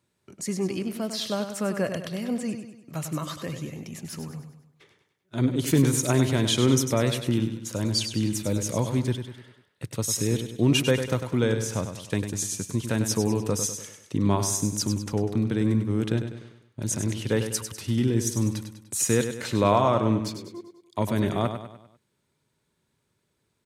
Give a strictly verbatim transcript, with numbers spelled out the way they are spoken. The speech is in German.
Sie sind ebenfalls Schlagzeuger. Erklären Sie, was macht er hier in diesem Solo? Ähm, ich finde es eigentlich ein schönes Beispiel seines Spiels, weil es auch wieder etwas sehr Unspektakuläres hat. Ich denke, das ist jetzt nicht ein Solo, das die Massen zum Toben bringen würde, weil es eigentlich recht subtil ist und sehr klar und auf eine Art